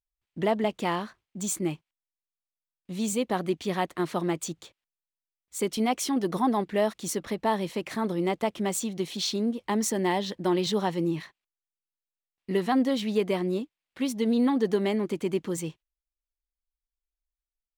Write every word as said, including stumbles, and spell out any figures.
Blablacar, Disney. Visé par des pirates informatiques. C'est une action de grande ampleur qui se prépare et fait craindre une attaque massive de phishing, hameçonnage, dans les jours à venir. Le vingt-deux juillet dernier, plus de mille noms de domaines ont été déposés.